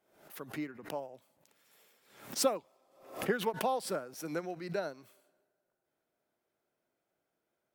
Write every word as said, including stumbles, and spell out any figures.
from Peter to Paul. So, here's what Paul says, and then we'll be done.